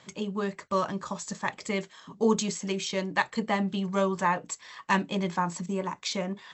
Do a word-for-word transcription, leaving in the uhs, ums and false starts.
a workable and cost-effective audio solution that could then be rolled out um, in advance of the election.